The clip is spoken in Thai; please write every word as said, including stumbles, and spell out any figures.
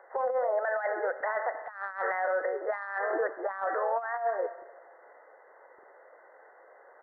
พรุ่งนี้มันวันหยุดราชการแล้วหรือยังหยุดยาวด้วย